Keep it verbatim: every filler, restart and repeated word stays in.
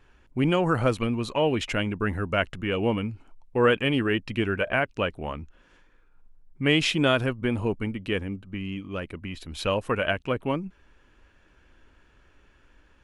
We know her husband was always trying to bring her back to be a woman, or at any rate to get her to act like one. May she not have been hoping to get him to be like a beast himself or to act like one?